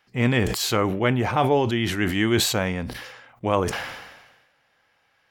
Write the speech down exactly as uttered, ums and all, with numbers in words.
in it. So when you have all these reviewers saying, well, it,